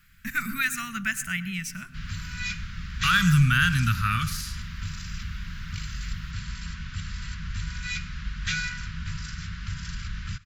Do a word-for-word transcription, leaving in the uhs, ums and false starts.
Who has all the best ideas, huh? I'm the man in the house.